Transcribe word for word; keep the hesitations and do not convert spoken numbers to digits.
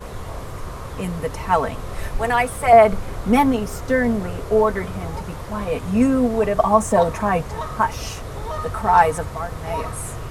in the telling. When I said many sternly ordered him to be quiet, you would have also tried to hush the cries of Bartimaeus.